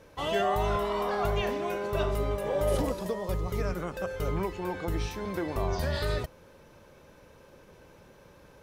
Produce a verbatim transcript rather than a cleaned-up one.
손을 더듬어가지고 확인하는. 주물럭주물럭하기 쉬운 데구나.